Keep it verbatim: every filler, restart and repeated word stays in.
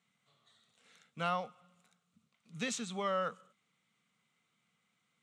Now, this is where